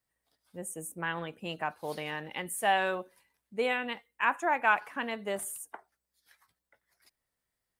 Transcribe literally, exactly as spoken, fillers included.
This is my only pink I pulled in. And so then after I got kind of this